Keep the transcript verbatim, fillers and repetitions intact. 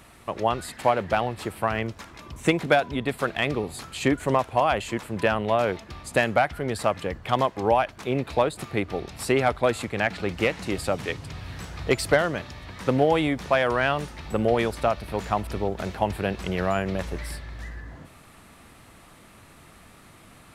At once, try to balance your frame. Think about your different angles. Shoot from up high, shoot from down low. Stand back from your subject, come up right in close to people. See how close you can actually get to your subject. Experiment. The more you play around, the more you'll start to feel comfortable and confident in your own methods.